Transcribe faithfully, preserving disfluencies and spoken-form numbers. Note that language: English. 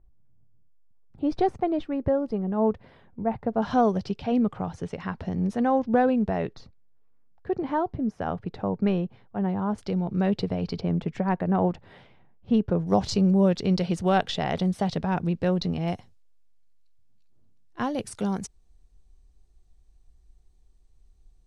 He's just finished rebuilding an old wreck of a hull that he came across, as it happens, an old rowing boat. Couldn't help himself, he told me when I asked him what motivated him to drag an old heap of rotting wood into his workshed and set about rebuilding it. Alex glanced